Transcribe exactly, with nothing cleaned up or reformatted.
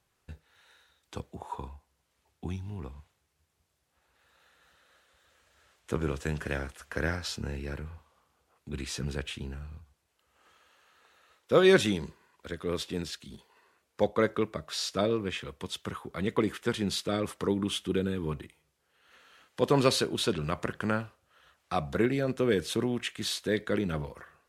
To ucho ujmulo. To bylo tenkrát krásné jaro, když jsem začínal. To věřím, řekl hostinský. Poklekl, pak vstal, vešel pod sprchu a několik vteřin stál v proudu studené vody. Potom zase usedl na prkna a briliantové corůčky stékaly na vor.